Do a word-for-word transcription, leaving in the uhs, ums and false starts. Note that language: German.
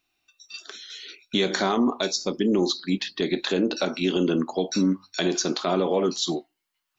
Ihr kam als Verbindungsglied der getrennt agierenden Gruppen eine zentrale Rolle zu.